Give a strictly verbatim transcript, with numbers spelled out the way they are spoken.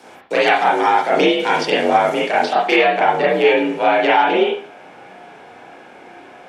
ระยะผ่านมาก็มีอ่านเสียงว่ามีการสับเปลี่ยนการยั่งยืนว่ายานี้